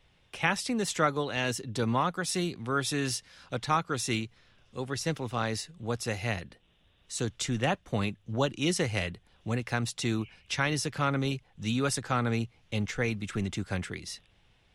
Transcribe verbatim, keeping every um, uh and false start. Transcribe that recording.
Casting the struggle as democracy versus autocracy oversimplifies what's ahead. So to that point, what is ahead when it comes to China's economy, the U S economy, and trade between the two countries?